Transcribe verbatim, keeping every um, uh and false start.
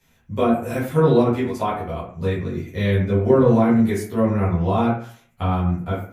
But I've heard a lot of people talk about lately, and the word alignment gets thrown around a lot. Um, I've